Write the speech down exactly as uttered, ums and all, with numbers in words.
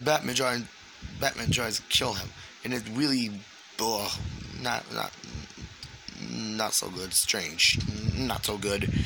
Batman tries, Batman tries to kill him, and it's really, ugh, not, not, not so good. Strange, not so good.